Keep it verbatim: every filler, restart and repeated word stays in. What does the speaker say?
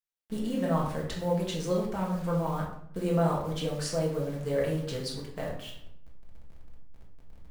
He even offered to mortgage his little farm in Vermont for the amount which young slave women of their ages would fetch.